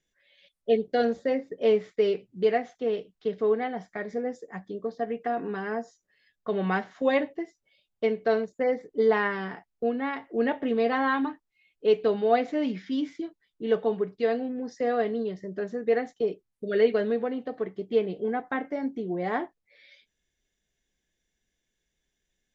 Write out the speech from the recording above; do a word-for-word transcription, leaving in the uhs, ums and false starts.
Entonces, este, vieras que, que fue una de las cárceles aquí en Costa Rica más, como más fuertes. Entonces, la, una, una primera dama eh, tomó ese edificio y lo convirtió en un museo de niños. Entonces, vieras que, como le digo, es muy bonito porque tiene una parte de antigüedad.